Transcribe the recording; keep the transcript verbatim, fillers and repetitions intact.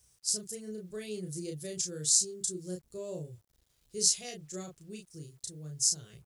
Something in the brain of the adventurer seemed to let go. His head dropped weakly to one side.